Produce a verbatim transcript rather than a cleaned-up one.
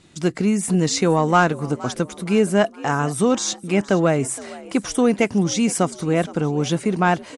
Da crise nasceu ao largo da costa portuguesa a Azores Getaways, que apostou em tecnologia e software para hoje afirmar